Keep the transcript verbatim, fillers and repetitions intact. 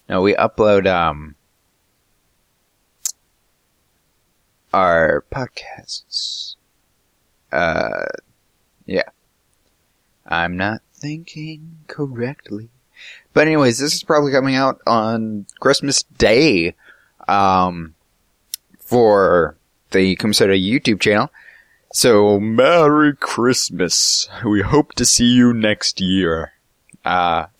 No, we upload um our podcasts. Uh, yeah. I'm not thinking correctly. But anyways, this is probably coming out on Christmas Day, um, for the Kumasoda YouTube channel. So, Merry Christmas. We hope to see you next year. Uh,